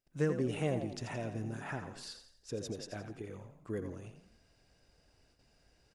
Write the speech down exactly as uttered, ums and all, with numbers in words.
"They'll be handy to have in the house," says Miss Abigail grimly.